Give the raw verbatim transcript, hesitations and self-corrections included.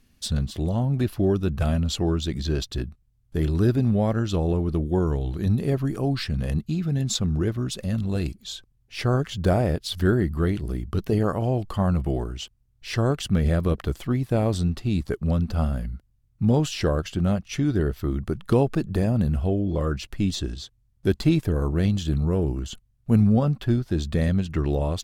Since long before the dinosaurs existed, they live in waters all over the world, in every ocean, and even in some rivers and lakes. Sharks' diets vary greatly, but they are all carnivores. Sharks may have up to three thousand teeth at one time. Most sharks do not chew their food, but gulp it down in whole large pieces. The teeth are arranged in rows. When one tooth is damaged or lost,